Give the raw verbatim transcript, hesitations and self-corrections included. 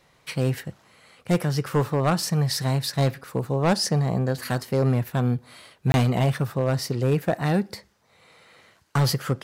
geven. Kijk, als ik voor volwassenen schrijf, schrijf ik voor volwassenen. En dat gaat veel meer van mijn eigen volwassen leven uit. Als ik voor